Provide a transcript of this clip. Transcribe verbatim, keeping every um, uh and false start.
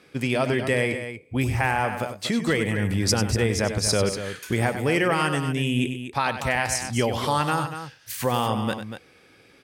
The other day, we have two great interviews on today's episode. We have later on in the podcast, Johanna from